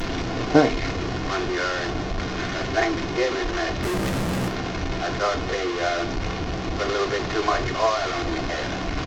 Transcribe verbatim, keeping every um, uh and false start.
Thanks. On your uh, Thanksgiving message, I thought they uh, put a little bit too much oil on your head.